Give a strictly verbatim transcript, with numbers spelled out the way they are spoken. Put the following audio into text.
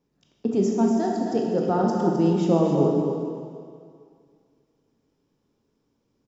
it is faster to take the bus to Bayshore Road